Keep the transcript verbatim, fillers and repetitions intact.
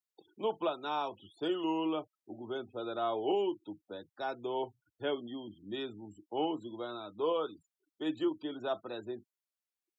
No Planalto, sem Lula, o governo federal, outro pecador, reuniu os mesmos onze governadores, pediu que eles apresentem